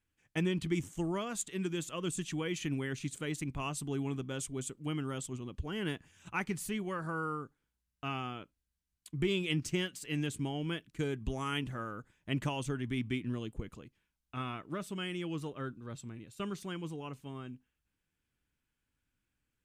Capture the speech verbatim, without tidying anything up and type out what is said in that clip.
And then to be thrust into this other situation where she's facing possibly one of the best women wrestlers on the planet, I could see where her uh, being intense in this moment could blind her and cause her to be beaten really quickly. Uh, WrestleMania was, or WrestleMania, SummerSlam was a lot of fun.